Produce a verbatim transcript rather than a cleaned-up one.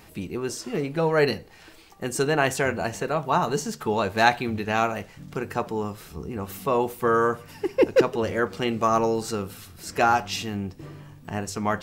feet. It was, you know, you go right in. And so then I started, I said, oh, wow, this is cool. I vacuumed it out. I put a couple of, you know, faux fur, a couple of airplane bottles of scotch, and I had some martini